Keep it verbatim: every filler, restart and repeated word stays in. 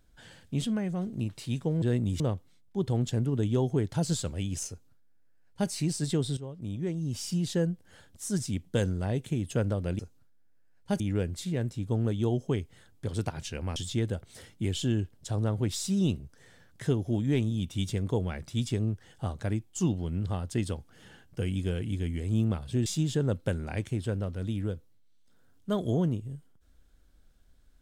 你是卖方，你提供着你了不同程度的优惠，它是什么意思？它其实就是说你愿意牺牲自己本来可以赚到的利润。它利润既然提供了优惠，表示打折嘛，直接的也是常常会吸引客户愿意提前购买，提前啊给你注文哈这种的一个一个原因嘛，所以牺牲了本来可以赚到的利润。那我问你，